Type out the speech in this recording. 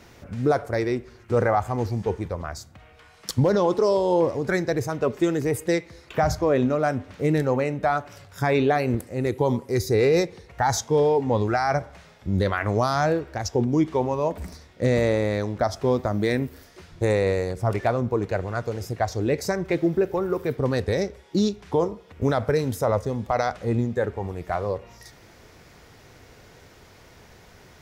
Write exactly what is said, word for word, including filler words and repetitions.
Black Friday lo rebajamos un poquito más. Bueno, otro, otra interesante opción es este casco, el Nolan N noventa Highline N-Com S E, casco modular de manual, casco muy cómodo, eh, un casco también eh, fabricado en policarbonato, en este caso Lexan, que cumple con lo que promete, ¿eh? Y con una preinstalación para el intercomunicador.